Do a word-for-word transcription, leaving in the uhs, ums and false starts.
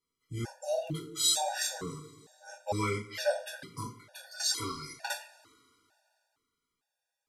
You old sorcerer, away to the sky.